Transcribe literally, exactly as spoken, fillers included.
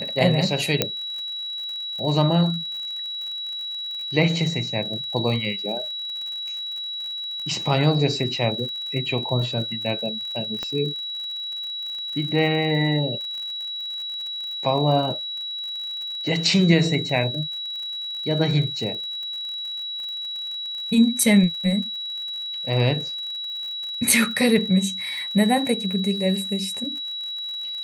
Yani Evet. mesela şöyle. O zaman Lehçe seçerdim Polonyaca. İspanyolca seçerdim. En çok konuşulan dillerden bir tanesi. Bir de valla ya Çince seçerdim ya da Hintçe. Hintçe mi? Evet. Çok garipmiş. Neden peki bu dilleri seçtin?